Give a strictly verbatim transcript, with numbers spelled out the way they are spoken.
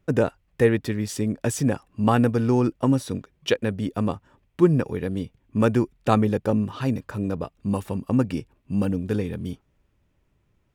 ꯗ ꯇꯦꯔꯤꯇꯣꯔꯤꯁꯤꯡ ꯑꯁꯤꯅ ꯃꯥꯟꯅꯕ ꯂꯣꯜ ꯑꯃꯁꯨꯡ ꯆꯠꯅꯕꯤ ꯑꯃ ꯄꯨꯟꯅ ꯑꯣꯏꯔꯝꯃꯤ, ꯃꯗꯨ ꯇꯥꯃꯤꯂꯀꯝ ꯍꯥꯏꯅ ꯈꯪꯅꯕ ꯃꯐꯝ ꯑꯃꯒꯤ ꯃꯅꯨꯡꯗ ꯂꯩꯔꯝꯃꯤ꯫